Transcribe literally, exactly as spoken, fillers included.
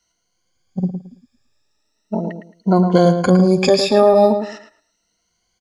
Ouais. Donc la communication